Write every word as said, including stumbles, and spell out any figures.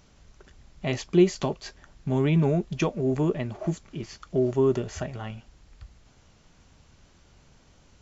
as play stopped Moreno jogged over and hoofed its over the sideline